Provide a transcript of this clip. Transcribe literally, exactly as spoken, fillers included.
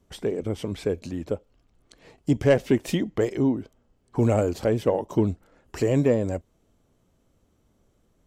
stater som satellitter. I perspektiv bagud, et hundrede og halvtreds år kun, planlagde